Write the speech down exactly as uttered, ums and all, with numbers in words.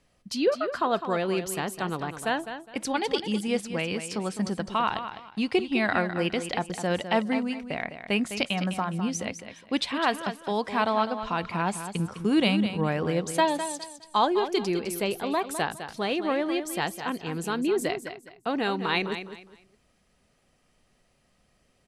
Do you ever call up Royally Obsessed on Alexa? It's one of the easiest ways to listen to the pod. You can hear our latest episode every week there, thanks to Amazon Music, which has a full catalog of podcasts, including Royally Obsessed. All you have to do is say, Alexa, play Royally Obsessed on Amazon Music. Oh no, mine.